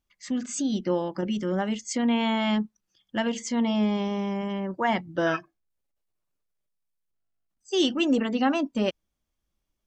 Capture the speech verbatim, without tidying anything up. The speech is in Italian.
sul sito, capito? La versione, la versione web. Sì, quindi praticamente